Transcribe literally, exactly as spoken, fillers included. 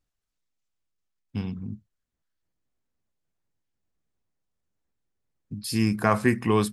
हम्म। जी, काफी क्लोज